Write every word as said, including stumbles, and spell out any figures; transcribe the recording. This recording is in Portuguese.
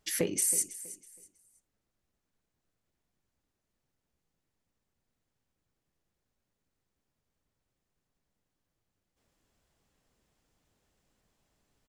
fez.